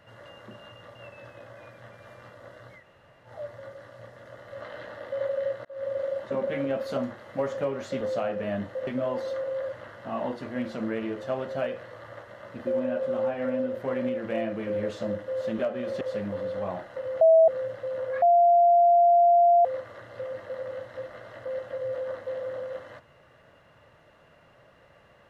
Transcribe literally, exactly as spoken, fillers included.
So we're picking up some Morse code receiver sideband signals, uh, also hearing some radio teletype. If we went up to the higher end of the forty meter band, we would hear some S I N W signals as well.